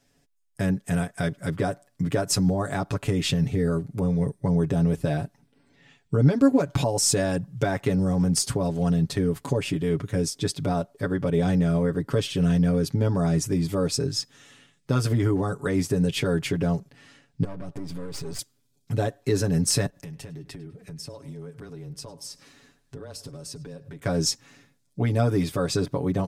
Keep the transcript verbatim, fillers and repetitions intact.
and and I, I've got we've got some more application here when we're when we're done with that. Remember what Paul said back in Romans twelve, one and two? Of course you do, because just about everybody I know, every Christian I know has memorized these verses. Those of you who weren't raised in the church or don't know about these verses, that isn't incent, intended to insult you. It really insults the rest of us a bit because we know these verses, but we don't